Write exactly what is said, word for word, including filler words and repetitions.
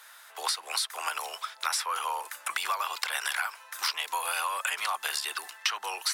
Pôsobom spomenul na svojho bývalého trénera, už nebohého Emila Bezdedu, čo bol